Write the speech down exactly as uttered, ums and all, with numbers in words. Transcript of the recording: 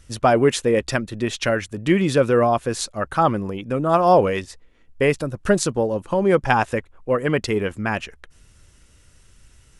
by which they attempt to discharge the duties of their office are commonly, though not always, based on the principle of homeopathic or imitative magic.